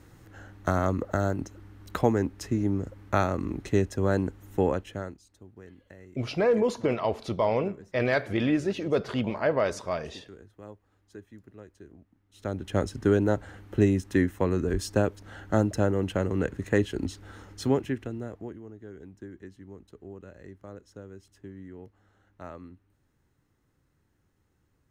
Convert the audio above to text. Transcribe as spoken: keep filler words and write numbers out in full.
Um, and Comment Team um, K two N for a chance to win a... Um schnell Muskeln aufzubauen, ernährt Willi sich übertrieben eiweißreich. So if you would like to stand a chance of doing that, please do follow those steps and turn on channel notifications. So once you've done that, what you want to go and do is you want to order a valet service to your um,